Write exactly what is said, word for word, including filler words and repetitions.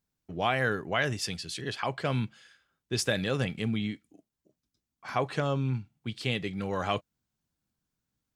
why are why are these things so serious? How come this, that, and the other thing? And we, how come we can't ignore how